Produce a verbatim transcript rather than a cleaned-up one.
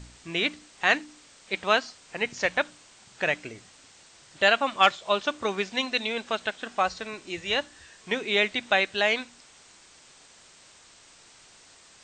need, and it was and it's set up correctly. Terraform also provisioning the new infrastructure faster and easier. New E L T pipeline